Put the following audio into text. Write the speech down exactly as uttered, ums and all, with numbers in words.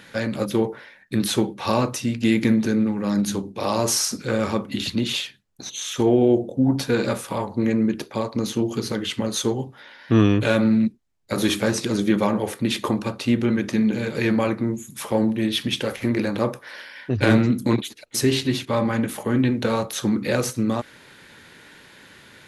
Nein, also in so Partygegenden oder in so Bars äh, habe ich nicht so gute Erfahrungen mit Partnersuche, sage ich mal so. Mhm. Ähm, also ich weiß nicht, also wir waren oft nicht kompatibel mit den äh, ehemaligen Frauen, die ich mich da kennengelernt habe. Mhm. Ähm, und tatsächlich war meine Freundin da zum ersten Mal